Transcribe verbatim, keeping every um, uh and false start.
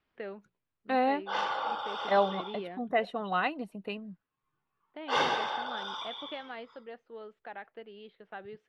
Então, não É. sei, não sei se É, um, é tipo um teste online, assim, tem? Tem, tem teste online. É porque é mais sobre as suas características, sabe?